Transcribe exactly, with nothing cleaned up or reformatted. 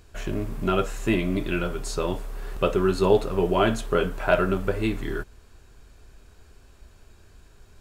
Not a thing in and of itself, but the result of a widespread pattern of behavior.